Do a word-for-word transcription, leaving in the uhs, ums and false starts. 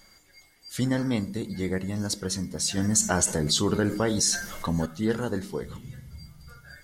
Finalmente llegarían las presentaciones hasta el sur del país, como Tierra del Fuego.